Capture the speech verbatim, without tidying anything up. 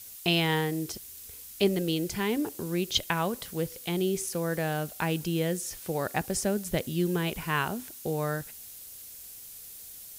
And in the meantime, reach out with any sort of ideas for episodes that you might have, or